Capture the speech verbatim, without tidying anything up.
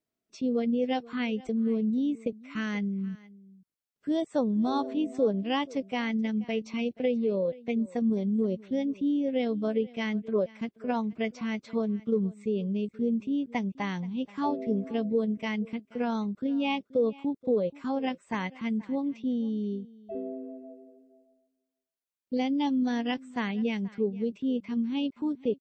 ชีวนิรภัยจำนวนยี่สิบคันเพื่อส่งมอบให้ส่วนราชการนำไปใช้ประโยชน์เป็นเสมือนหน่วยเคลื่อนที่เร็วบริการตรวจคัดกรองประชาชนกลุ่มเสี่ยงในพื้นที่ต่างๆให้เข้าถึงกระบวนการคัดกรองเพื่อแยกตัวผู้ป่วยเข้ารักษาทันท่วงทีและนำมารักษาอย่างถูกวิธีทำให้ผู้ติด